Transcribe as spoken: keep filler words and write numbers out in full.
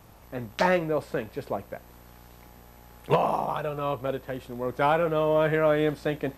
And bang, they'll sink just like that. Oh, I don't know if meditation works. I don't know. Here I am sinking.